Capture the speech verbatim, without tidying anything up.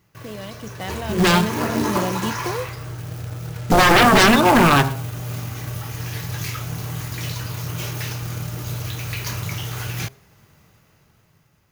¿Te iban a quitar la no. No, no, no.